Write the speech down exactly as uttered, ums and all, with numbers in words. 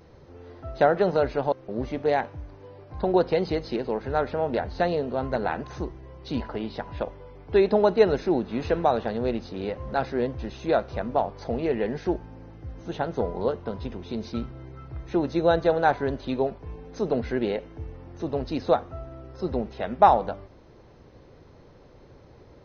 小儿政策的时候无需备案，通过填写企业所得申报的申报表相应端的栏次即可以享受。对于通过电子税务局申报的小型微利企业，纳税人只需要填报从业人数、资产总额等基础信息，税务机关将为纳税人提供自动识别、自动计算、自动填报的